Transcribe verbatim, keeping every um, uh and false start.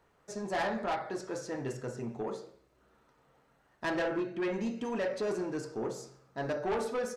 Since I am practice question discussing course, and there will be twenty-two lectures in this course, and the course will